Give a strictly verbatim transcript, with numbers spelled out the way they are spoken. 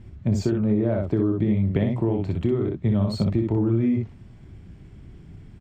And certainly, yeah, if they were being bankrolled to do it, you know, some people really